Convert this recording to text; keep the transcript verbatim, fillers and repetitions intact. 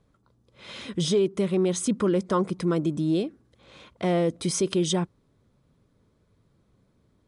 Je te remercie pour le temps que tu m'as dédié. Euh, tu sais que j'apprécie